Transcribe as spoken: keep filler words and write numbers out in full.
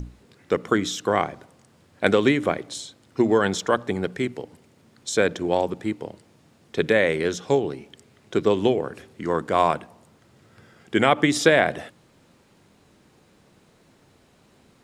The priest scribe and the Levites, who were instructing the people, said to all the people, "Today is holy to the Lord your God. Do not be sad